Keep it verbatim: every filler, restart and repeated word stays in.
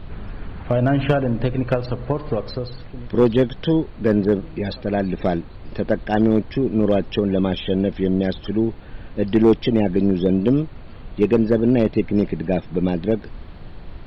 Financial and technical support to access ፕሮጀክቱ ገንዘብ ያስተላልፋል ተጠቃሚዎቹ ኑሯቸውን ለማሸነፍ የሚያስችሉ እድሎችን ያገኙ ዘንድም የገንዘብና የቴክኒክ ድጋፍ በማድረግ